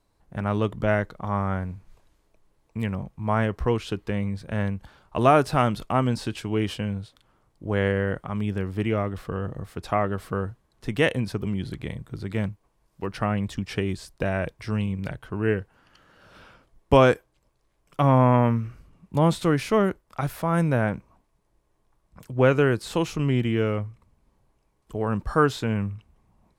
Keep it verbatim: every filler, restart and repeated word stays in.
and I look back on, you know, my approach to things, and a lot of times I'm in situations where I'm either videographer or photographer to get into the music game, because again, we're trying to chase that dream, that career. But um, long story short, I find that whether it's social media or in person,